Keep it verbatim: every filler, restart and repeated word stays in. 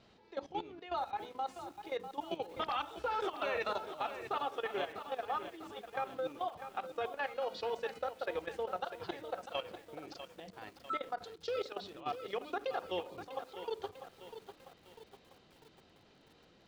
で本ではありますけど、まあ、厚さはそれぐらいです。厚さはそれぐらい。だからワンピースいっかんぶんの厚さぐらいの小説だったら読めそうだなっていうのが伝わるよね。うん、そうですね。はい、で、まあ、ちょっと注意してほしいのは、読むだけだとその